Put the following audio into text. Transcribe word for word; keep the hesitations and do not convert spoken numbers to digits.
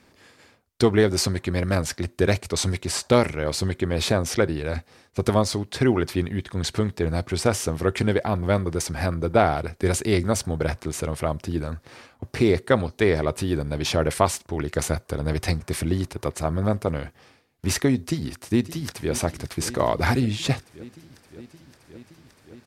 då blev det så mycket mer mänskligt direkt och så mycket större och så mycket mer känslor i det. Så att det var en så otroligt fin utgångspunkt i den här processen, för då kunde vi använda det som hände där, deras egna små berättelser om framtiden, och peka mot det hela tiden när vi körde fast på olika sätt eller när vi tänkte för litet att så här, men vänta nu, vi ska ju dit, det är dit vi har sagt att vi ska, det här är ju jätte...